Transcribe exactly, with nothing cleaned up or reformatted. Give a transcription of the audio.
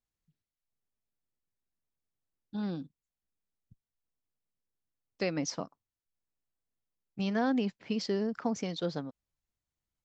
嗯，对，没错。你呢？你平时空闲做什么？